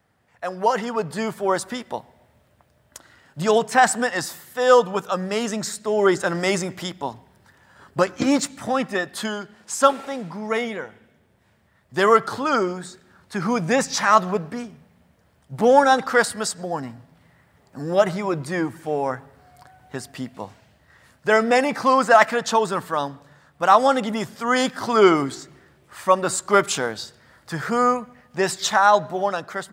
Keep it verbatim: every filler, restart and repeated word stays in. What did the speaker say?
and what he would do for his people. The Old Testament is filled with amazing stories and amazing people, but each pointed to something greater. There were clues to who this child would be, born on Christmas morning, and what he would do for his people. There are many clues that I could have chosen from, but I want to give you three clues from the scriptures to who this child born on Christmas